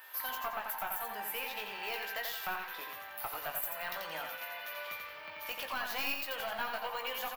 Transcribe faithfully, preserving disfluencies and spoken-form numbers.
com a participação dos ex-guerrilheiros das Farc. A votação é amanhã. Fique com a gente, o Jornal da Globo News já